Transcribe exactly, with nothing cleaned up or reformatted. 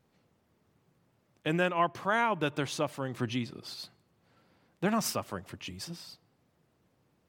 and then are proud that they're suffering for Jesus. They're not suffering for Jesus.